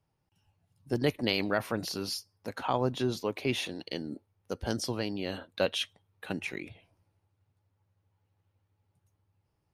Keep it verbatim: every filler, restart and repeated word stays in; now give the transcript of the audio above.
The nickname references the college's location in the Pennsylvania Dutch country.